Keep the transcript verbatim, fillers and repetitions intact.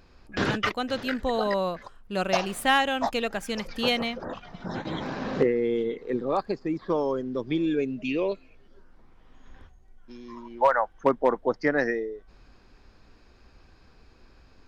¿Durante cuánto tiempo lo realizaron? ¿Qué locaciones tiene? Eh, el rodaje se hizo en dos mil veintidós y bueno, fue por cuestiones de